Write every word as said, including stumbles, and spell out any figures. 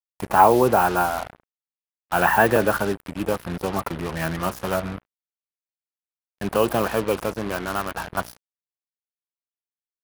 تتعود على على حاجة دخلت جديدة في نظامك اليوم. يعني مثلا انت قلت انا بحب التزم بان انا اعمل نفس